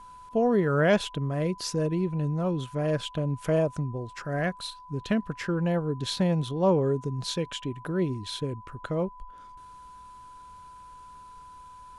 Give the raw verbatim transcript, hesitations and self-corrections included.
Fourier estimates that even in those vast unfathomable tracts, the temperature never descends lower than sixty degrees, said Procope.